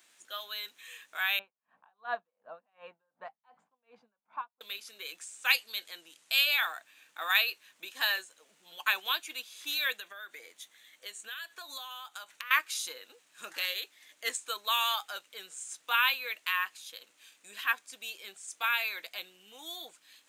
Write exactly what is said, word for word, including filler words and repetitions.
going, right? I love it, okay? The, the exclamation, the proclamation, the excitement in the air, all right? Because I want you to hear the verbiage. It's not the law of action, okay? It's the law of inspired action. You have to be inspired and move